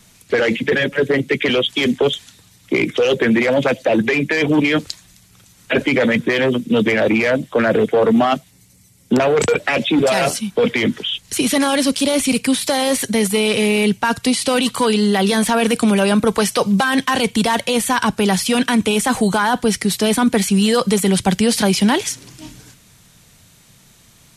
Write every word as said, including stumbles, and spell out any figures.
pero hay que tener presente que los tiempos, que solo tendríamos hasta el veinte de junio, prácticamente nos, nos dejarían con la reforma laboral archivada claro, sí. por tiempos. Sí, senador, eso quiere decir que ustedes desde el Pacto Histórico y la Alianza Verde, como lo habían propuesto, van a retirar esa apelación ante esa jugada pues que ustedes han percibido desde los partidos tradicionales.